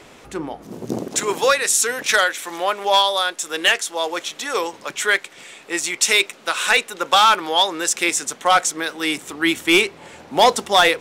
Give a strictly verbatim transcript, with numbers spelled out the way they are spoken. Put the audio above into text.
optimal. To avoid a surcharge from one wall onto the next wall, what you do, a trick, is you take the height of the bottom wall, in this case it's approximately three feet, multiply it